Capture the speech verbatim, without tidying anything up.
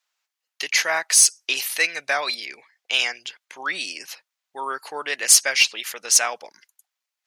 The tracks "A Thing About You" and "Breathe" were recorded especially for this album.